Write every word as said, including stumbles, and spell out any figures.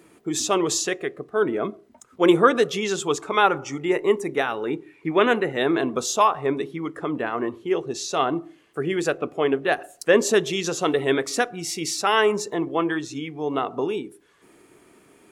whose son was sick at Capernaum, when he heard that Jesus was come out of Judea into Galilee, he went unto him and besought him that he would come down and heal his son, for he was at the point of death. Then said Jesus unto him, Except ye see signs and wonders, ye will not believe.